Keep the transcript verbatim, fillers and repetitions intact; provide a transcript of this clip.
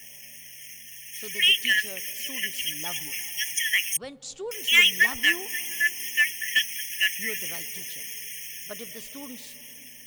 So that the teacher, students will love you. When students will love you, you're the right teacher. But if the students